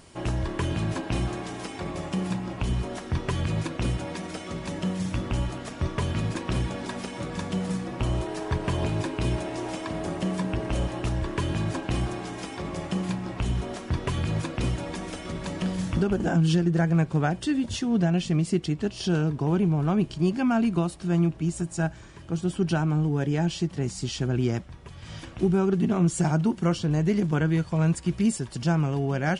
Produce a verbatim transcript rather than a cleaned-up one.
Dobar dan, želi Dragana Kovačević. U današnjoj emisiji Čitač govorimo o novim knjigama, ali i gostovanju pisaca kao što su Džamal Uarijaš i Tracy Chevalier. U Beogradu i Novom Sadu prošle nedelje boravio holandski pisac Džamal Uarijaš